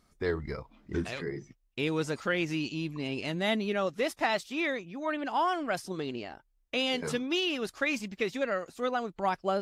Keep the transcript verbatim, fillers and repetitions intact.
There we go. It's I, crazy. It was a crazy evening. And then, you know, this past year, you weren't even on WrestleMania. And yeah. to me, it was crazy because you had a storyline with Brock Le